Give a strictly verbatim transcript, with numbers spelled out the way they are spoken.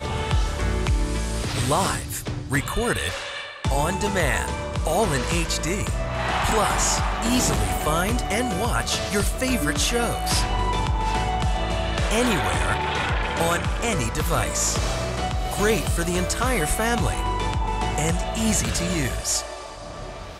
Live, recorded, on demand, all in H D. Plus, easily find and watch your favorite shows. Anywhere, on any device. Great for the entire family and easy to use.